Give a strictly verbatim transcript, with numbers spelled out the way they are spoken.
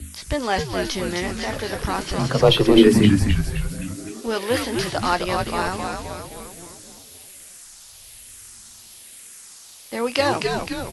It's been less than two minutes after the process. We'll listen to the audio file. There we go.